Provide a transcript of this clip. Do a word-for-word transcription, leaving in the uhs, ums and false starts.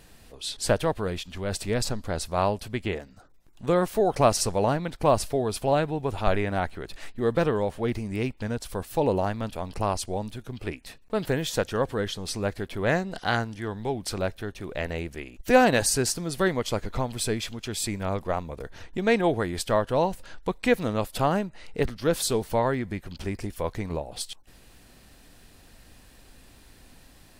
Set your operation to S T S and press Val to begin. There are four classes of alignment. Class four is flyable but highly inaccurate. You are better off waiting the eight minutes for full alignment on Class one to complete. When finished, set your operational selector to N and your mode selector to N A V. The I N S system is very much like a conversation with your senile grandmother. You may know where you start off, but given enough time, it'll drift so far you'll be completely fucking lost.